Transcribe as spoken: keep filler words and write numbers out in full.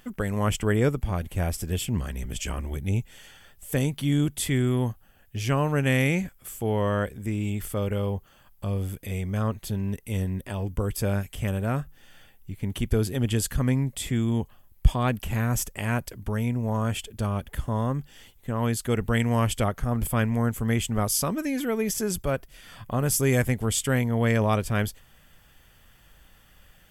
Brainwashed Radio, the podcast edition. My name is John Whitney. Thank you to Jean-René for the photo of a mountain in Alberta, Canada. You can keep those images coming to podcast at brainwashed dot com. You can always go to brainwashed dot com to find more information about some of these releases, but honestly, I think we're straying away a lot of times.